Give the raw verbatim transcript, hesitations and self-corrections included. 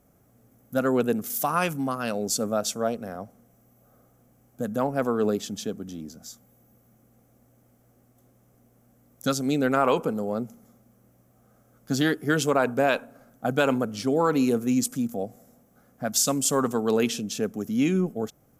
that are within five miles of us right now that don't have a relationship with Jesus. Doesn't mean they're not open to one. Because here, here's what I'd bet. I'd bet a majority of these people have some sort of a relationship with you or